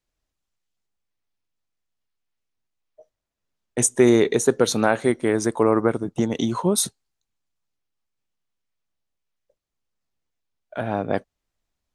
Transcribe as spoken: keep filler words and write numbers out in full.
Este, este personaje que es de color verde tiene hijos. Ah, de